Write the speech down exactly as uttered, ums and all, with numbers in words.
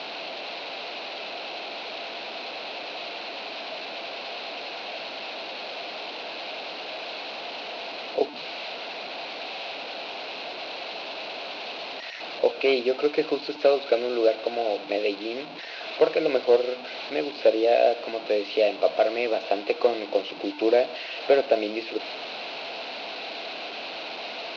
Ok, yo creo que justo estaba buscando un lugar como Medellín, porque a lo mejor me gustaría, como te decía, empaparme bastante con, con su cultura, pero también disfrutar